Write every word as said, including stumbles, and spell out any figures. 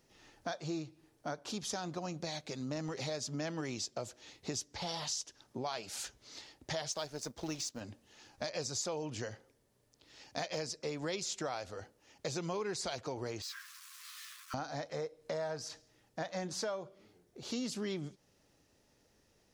Uh, he uh, keeps on going back and mem- has memories of his past life. Past life as a policeman, as a soldier, as a race driver, as a motorcycle racer. Uh, as And so he's re-